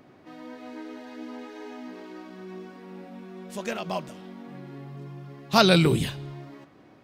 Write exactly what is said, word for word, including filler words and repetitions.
Forget about that. Hallelujah.